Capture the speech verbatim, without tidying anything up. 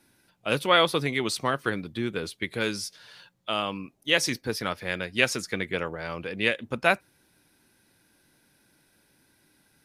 Uh, that's why I also think it was smart for him to do this, because um, yes, he's pissing off Hannah. Yes, it's going to get around, and yet, but that